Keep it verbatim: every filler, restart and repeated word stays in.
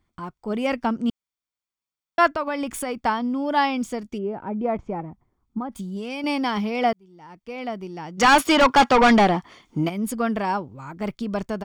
ಆ courier company ಜಾಗಾ ತೊಗೊಳಿಕ್ ಸೈತ ನೂರಾ ಎಂಟ್ ಸರ್ತಿ ಅಡ್ಯಾಡ್ಸ್ಯಾರ ಮತ್ ಏನೇನ ಹೇಳದಿಲ್ಲಾ ಕೇಳದಿಲ್ಲಾ ಜಾಸ್ತಿ ರೊಕ್ಕಾ ತೊಗೊಂಡಾರ ನೆನ್ಸ್ಗೊಂಡ್ರ ವಾಕರ್ಕಿ ಬರ್ತದ.